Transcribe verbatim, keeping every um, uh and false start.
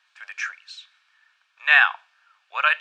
through the trees. Now, what I